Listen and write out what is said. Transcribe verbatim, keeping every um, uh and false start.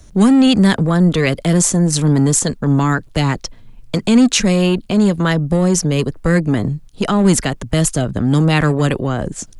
One need not wonder at Edison's reminiscent remark that, in any trade any of my boys made with Bergman, he always got the best of them, no matter what it was.